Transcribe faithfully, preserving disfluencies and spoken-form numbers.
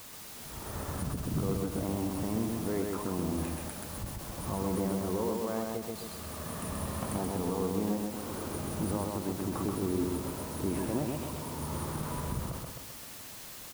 Goes with anything, very clean. All the way down the lower brackets, down to the lower unit. These also be completely refinished.